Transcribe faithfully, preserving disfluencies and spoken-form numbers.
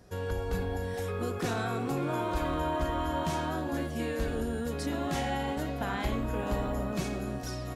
will come along with you to where the vine grows.